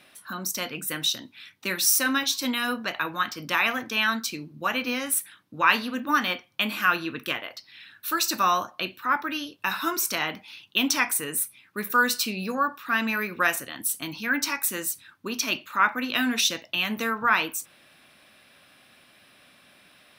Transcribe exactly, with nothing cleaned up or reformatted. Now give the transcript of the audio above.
homestead exemption. There's so much to know, but I want to dial it down to what it is, why you would want it, and how you would get it. First of all, a property, a homestead in Texas refers to your primary residence. And here in Texas, we take property ownership and their rights